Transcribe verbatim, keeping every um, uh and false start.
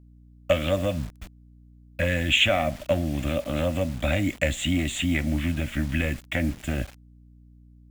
غضب شعب أو غضب هيئة سياسية موجودة في البلاد كانت